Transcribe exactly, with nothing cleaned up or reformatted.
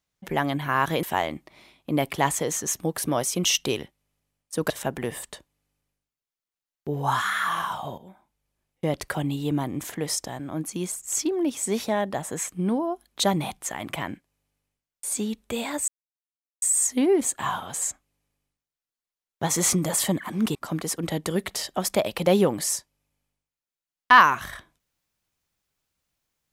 langen Haare fallen. In der Klasse ist es mucksmäuschenstill. Sogar verblüfft. »Wow«, hört Conny jemanden flüstern und sie ist ziemlich sicher, dass es nur Jeanette sein kann. »Sieht der süß aus.« »Was ist denn das für ein Ange«, kommt es unterdrückt aus der Ecke der Jungs. »Ach«,